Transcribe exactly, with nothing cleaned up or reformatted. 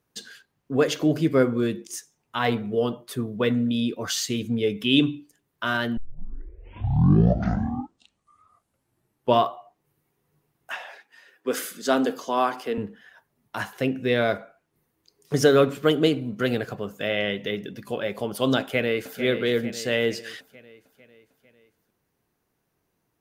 which goalkeeper would I want to win me or save me a game? And but with Zander Clark, and I think they're is that I'll bring maybe bring in a couple of uh, the, the, the uh, comments on that. Kenny Fairbairn says. Kenny, Kenny, Kenny, Kenny.